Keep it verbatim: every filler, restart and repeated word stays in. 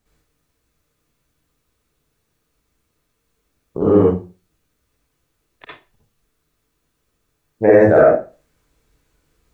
Hum, verdade.